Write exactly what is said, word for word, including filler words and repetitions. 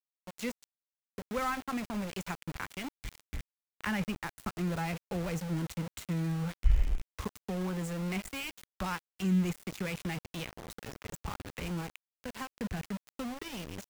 just where I'm coming from is have compassion. And I think that's something that I've always wanted to put forward as a message. But in this situation, I think, yeah, also as part of it being like, but have compassion for me.